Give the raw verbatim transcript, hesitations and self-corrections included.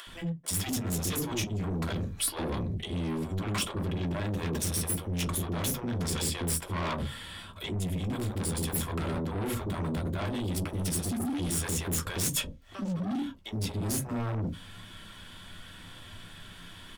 Действительно, соседство очень емкое слово. И вы только что говорили, да, это, это соседство межгосударственное, это соседство индивидов, это соседство городов там, и так далее. Есть понятие соседства и соседскость. Интересно.